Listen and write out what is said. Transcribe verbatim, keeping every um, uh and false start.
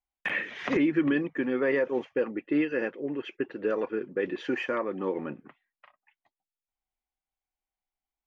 Evenmin kunnen wij het ons permitteren het onderspit te delven bij de sociale normen.